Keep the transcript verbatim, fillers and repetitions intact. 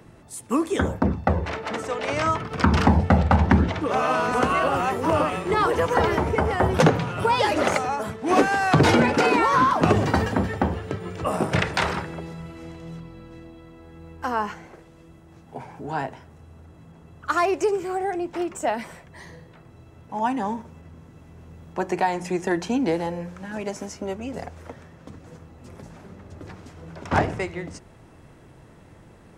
Spookular. Miss O'Neill? Uh, no, don't wait! Uh, right there! Uh... What? I didn't order any pizza. Oh, I know. But the guy in three thirteen did, and now he doesn't seem to be there. I figured...